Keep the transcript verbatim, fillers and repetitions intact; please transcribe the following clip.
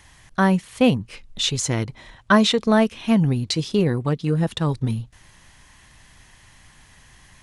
"I think," she said, "I should like Henry to hear what you have told me."